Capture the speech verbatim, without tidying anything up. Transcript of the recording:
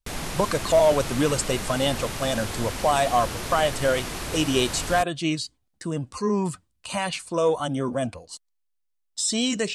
Book a call with the Real Estate Financial Planner to apply our proprietary eighty-eight strategies to improve cash flow on your rentals. See the